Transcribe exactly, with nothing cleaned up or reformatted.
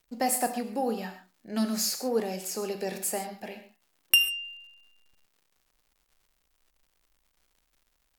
Tempesta più buia, non oscura il sole per sempre.